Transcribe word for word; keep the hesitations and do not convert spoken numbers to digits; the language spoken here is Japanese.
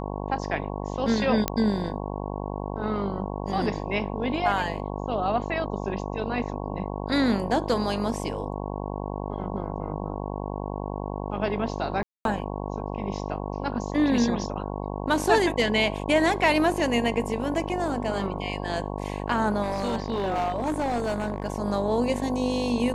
確かにそうしよう。うん、うんうんうん、そうですね。無理やり、はい、そう合わせようとする必要ないですもんね。うん、だと思いますよ。うんうんうんうん。わかりました。なんか、はい、すっきりした。なんかすっきりしました。うんうん、まあそうですよね。いやなんかありますよね。なんか自分だけなのかなみたいな。あのそうそう。わざわざなんかそんな大げさに言う